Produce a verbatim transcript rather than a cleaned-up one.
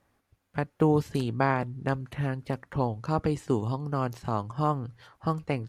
ประตูสี่บานนำทางจากโถงเข้าไปสู่ห้องนอนสองห้อง ห้องแต่ง